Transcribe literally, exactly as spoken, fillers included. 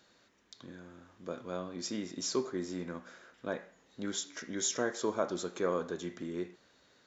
ya but well you see it's it's so crazy you know like you str~ you strive so hard to secure the G P A